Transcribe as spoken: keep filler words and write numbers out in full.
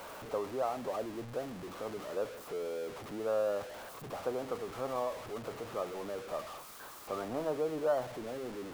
التوزيع عنده عالي جدا، بيستخدم آلات كتيرة بتحتاج انت تظهرها وانت بتطلع الأغنية بتاعته. فمن هنا جالي بقى اهتمامي